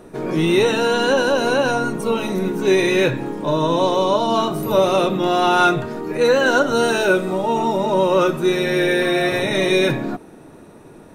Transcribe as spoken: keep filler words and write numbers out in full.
愿尊者阿佛曼耶摩